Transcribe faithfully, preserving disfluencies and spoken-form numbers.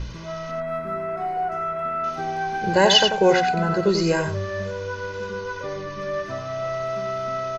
Даша Кошкина. Друзья.